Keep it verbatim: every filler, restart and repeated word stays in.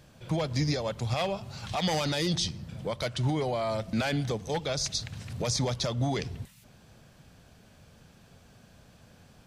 Hatua dhidi ya watu hawa ama wananchi wakati huo wa ninth of August wasiwachague.